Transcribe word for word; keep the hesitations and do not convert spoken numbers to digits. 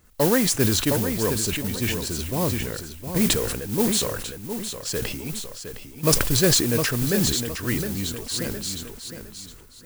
A race that has given the world such musicians as Wagner, Beethoven, and Mozart, said he, must possess in a tremendous degree the musical sense.